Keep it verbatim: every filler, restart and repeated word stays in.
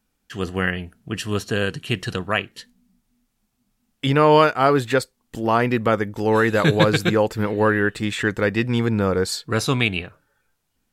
was wearing, which was the, the kid to the right. You know what? I was just blinded by the glory that was the Ultimate Warrior t-shirt that I didn't even notice. WrestleMania.